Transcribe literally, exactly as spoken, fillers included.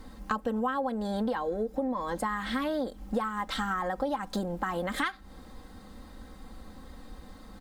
เอาเป็นว่าวันนี้เดี๋ยวคุณหมอจะให้ยาทานแล้วก็ยากินไปนะคะ